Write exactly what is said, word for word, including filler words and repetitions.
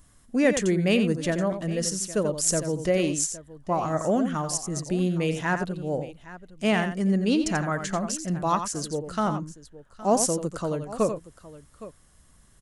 We are to remain with General and Missus Phillips several days, while our own house is being made habitable, and in the meantime our trunks and boxes will come, also the colored cook.